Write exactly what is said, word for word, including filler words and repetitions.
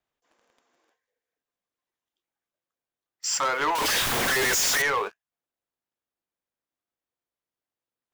Салют, перестрелы.